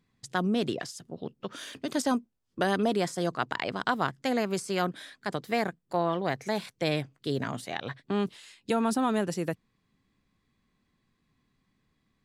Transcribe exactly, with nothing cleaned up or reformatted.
Sitä on mediassa puhuttu. Nythän se on mediassa joka päivä. Avaat television, katot verkkoa, luet lehteä, Kiina on siellä. Mm, joo, mä oon samaa mieltä siitä, että